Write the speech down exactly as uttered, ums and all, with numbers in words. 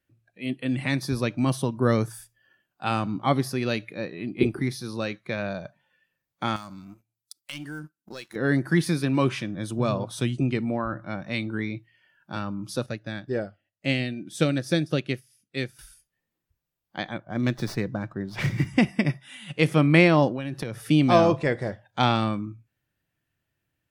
in, enhances like muscle growth. Um, obviously, like uh, in, increases like uh, um, anger, like or increases in motion as well. Mm-hmm. So you can get more uh, angry, um, stuff like that. Yeah. And so in a sense, like if if I, I meant to say it backwards, if a male went into a female, oh okay okay, um,